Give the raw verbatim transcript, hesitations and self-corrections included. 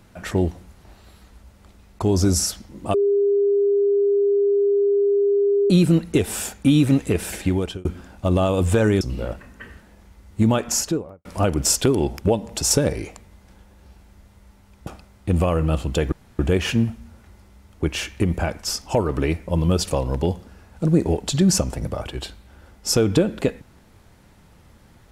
Natural causes. Even if, even if you were to allow a very there, you might still, I would still want to say, environmental degradation, which impacts horribly on the most vulnerable, and we ought to do something about it. So don't get